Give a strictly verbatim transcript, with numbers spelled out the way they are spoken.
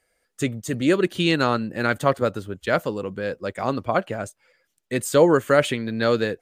to, to be able to key in on, and I've talked about this with Jeff a little bit, like on the podcast, it's so refreshing to know that